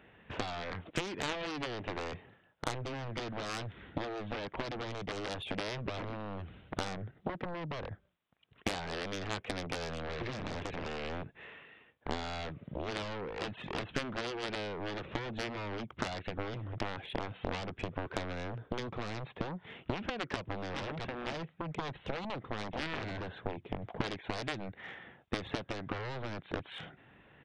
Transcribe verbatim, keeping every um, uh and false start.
Uh, Pete, how are you doing today? I'm doing good, Ron. It was uh, quite a rainy day yesterday, but um, looking a little better. Yeah, I mean, how can it get any worse than yesterday? Uh, you know, it's it's been great with a with a full gym all week practically. Gosh, yes, a lot of people coming in. New clients too. You've had a couple new ones, and I think I have three new clients yeah. this week. I'm quite excited, and they've set their goals, and it's it's